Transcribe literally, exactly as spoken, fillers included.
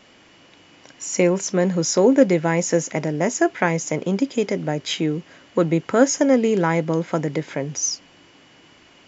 Salesmen who sold the devices at a lesser price than indicated by Chew would be personally liable for the difference.